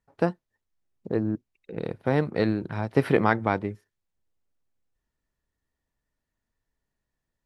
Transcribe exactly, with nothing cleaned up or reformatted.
ال- آه، فاهم ال... هتفرق معاك بعدين.